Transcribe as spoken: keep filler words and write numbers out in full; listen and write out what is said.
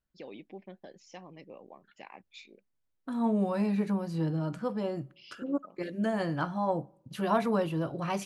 有一部分很像那个王佳芝。啊，我也是这么觉得，特别特是的，别嫩，然后主要是我也觉得我还